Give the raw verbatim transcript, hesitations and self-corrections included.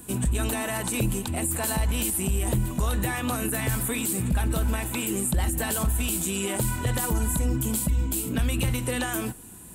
Young guy that jiggy, escalade easy, yeah. Gold diamonds, I am freezing. Can't touch my feelings, lifestyle on Fiji, yeah. Let that one sink in. Now me get it, tell 'em.